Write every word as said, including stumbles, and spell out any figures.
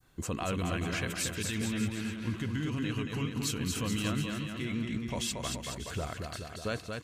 von allgemeinen Geschäftsbedingungen und Gebühren ihre Kunden zu informieren, gegen die Postbank geklagt. Seit